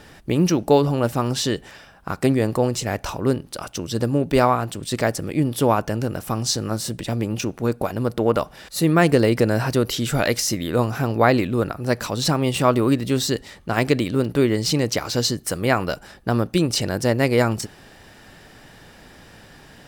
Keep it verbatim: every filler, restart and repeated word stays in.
民主沟通的方式啊，跟员工一起来讨论啊，组织的目标啊，组织该怎么运作啊等等的方式呢，是比较民主，不会管那么多的、哦。所以麦格雷格呢，他就提出来 X 理论和 Y 理论啊。在考试上面需要留意的就是哪一个理论对人性的假设是怎么样的，那么并且呢，在那个样子